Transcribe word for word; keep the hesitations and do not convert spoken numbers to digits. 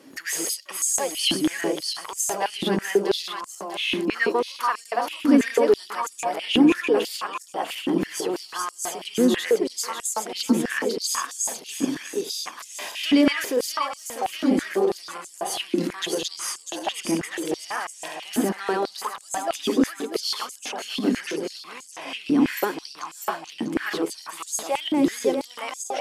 tous une et enfin, l'intelligence artificielle